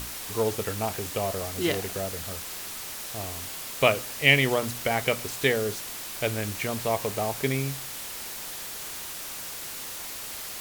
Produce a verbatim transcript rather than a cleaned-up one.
girls that are not his daughter on his yeah. way to grabbing her. Um, but Annie runs back up the stairs and then jumps off a balcony